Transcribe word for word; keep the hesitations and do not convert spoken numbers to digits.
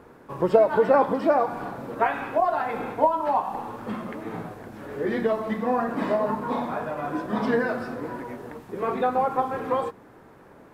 Push out, push out, push out. One walk. There you go, keep going, keep going. Scoot your hips. Immer wieder neu kommen, cross.